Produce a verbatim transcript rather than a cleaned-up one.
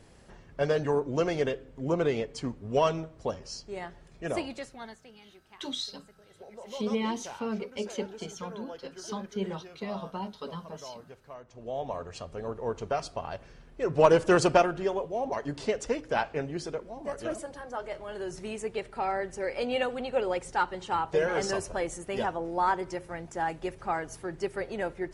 and then you're limiting it, limiting it to one place. Yeah. You know. So you just want us to hand you cash, tous. Phileas Fogg excepté sans doute, sentaient leur cœur battre d'impatience. Gift card to Walmart or something, or, or to Best Buy. You know, what if there's a better deal at Walmart? You can't take that and use it at Walmart. That's why know? sometimes I'll get one of those Visa gift cards, or and you know when you go to like Stop and Shop and, and those places, they yeah. have a lot of different uh, gift cards for different. You know, if you're